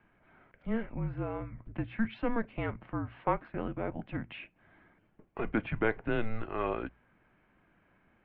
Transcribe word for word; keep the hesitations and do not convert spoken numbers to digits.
Yeah, it was um, the church summer camp for Fox Valley Bible Church. I bet you back then uh,